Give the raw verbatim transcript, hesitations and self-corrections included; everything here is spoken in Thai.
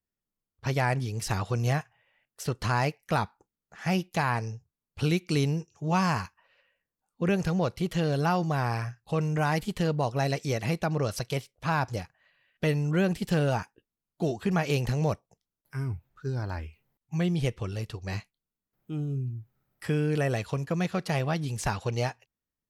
พยานหญิงสาวคนนี้สุดท้ายกลับให้การพลิกลิ้นว่าเรื่องทั้งหมดที่เธอเล่ามาคนร้ายที่เธอบอกรายละเอียดให้ตำรวจสเก็ตภาพเนี่ยเป็นเรื่องที่เธออ่ะกุขึ้นมาเองทั้งหมดอ้าวเพื่ออะไรไม่มีเหตุผลเลยถูกไหมอืมคือหลายๆคนก็ไม่เข้าใจว่าหญิงสาวคนนี้